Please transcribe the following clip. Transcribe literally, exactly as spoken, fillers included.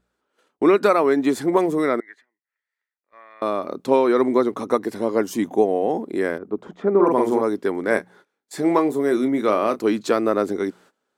오늘따라 왠지 생방송이라는 게 참, 아, 더 여러분과 좀 가깝게 다가갈 수 있고, 예, 또 투 채널로 방송을 하기 때문에 생방송의 의미가 더 있지 않나라는 생각이